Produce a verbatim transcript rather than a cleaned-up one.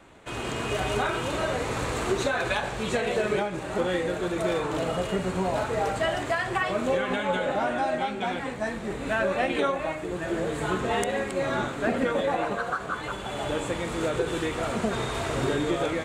Done. थोड़ा इधर तो देखिए. चलो done guys. Yeah, done, done. Done, done, done. Thank you. Thank you. Thank you. दस सेकंड से ज़्यादा तो देखा. जल्दी